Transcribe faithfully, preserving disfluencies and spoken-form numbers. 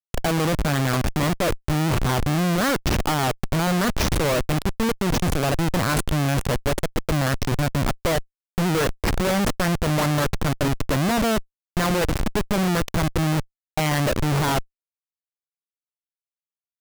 a little fun announcement that we have new merch up in our merch store. Thank you for your patience. A lot of you have been asking us, like, what's up with the merch? There's nothing up there. We were transferring from one merch company to another. Now we're a different merch company, and we have